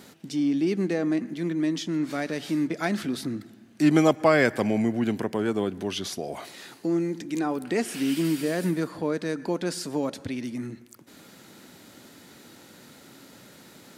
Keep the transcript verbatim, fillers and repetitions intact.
die Leben der jungen Menschen weiterhin beeinflussen. Именно поэтому мы будем проповедовать Божье Слово. Und genau deswegen werden wir heute Gottes Wort predigen.